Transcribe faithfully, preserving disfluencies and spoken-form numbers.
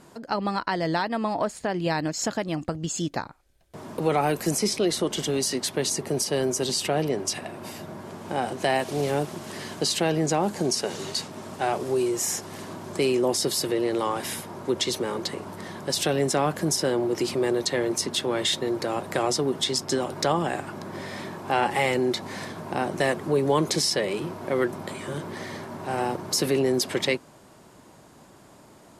Ang mga alala ng mga Australiano sa kanyang pagbisita. What I consistently sought to do is express the concerns that Australians have. Uh, that, you know, Australians are concerned uh, with the loss of civilian life, which is mounting. Australians are concerned with the humanitarian situation in Gaza, which is dire. Uh, and uh, that we want to see uh, uh, civilians protected.